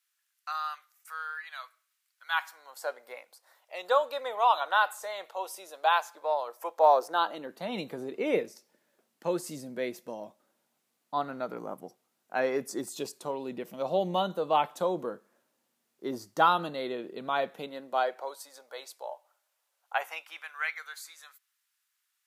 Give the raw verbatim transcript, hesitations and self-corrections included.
um, for, you know, a maximum of seven games. And don't get me wrong, I'm not saying postseason basketball or football is not entertaining, because it is. Postseason baseball on another level. Uh, it's it's just totally different. The whole month of October is dominated, in my opinion, by postseason baseball. I think even regular season